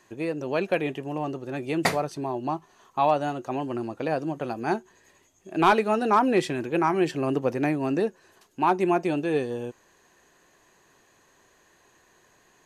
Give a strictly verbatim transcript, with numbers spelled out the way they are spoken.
இருக்குது. இந்த wild card entry மூலம் வந்து பார்த்திங்கன்னா கேம் சுவாரஸ்யமாகுமா ஆகாதான்னு கமெண்ட் பண்ணுங்க மக்களே. அது மட்டும் இல்லாமல் நாளைக்கு வந்து நாமினேஷன் இருக்குது. நாமினேஷனில் வந்து பார்த்திங்கன்னா இவங்க வந்து மாற்றி மாற்றி வந்து